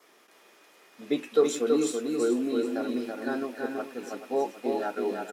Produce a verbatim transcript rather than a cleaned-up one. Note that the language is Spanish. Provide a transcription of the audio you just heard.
Víctor Solís fue un militar mexicano que participó en la Revolución